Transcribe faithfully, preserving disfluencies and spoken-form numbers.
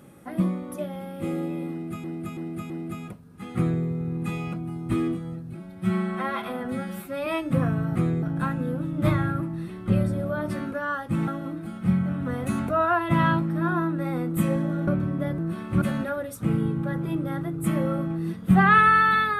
But they never do.